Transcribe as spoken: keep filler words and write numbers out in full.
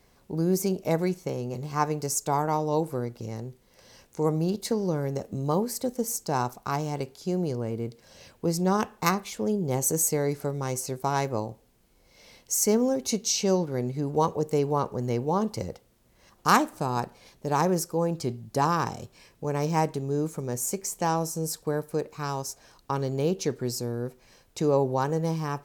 losing everything and having to start all over again, for me to learn that most of the stuff I had accumulated was not actually necessary for my survival. Similar to children who want what they want when they want it, I thought that I was going to die when I had to move from a six thousand square foot house on a nature preserve to a one and a half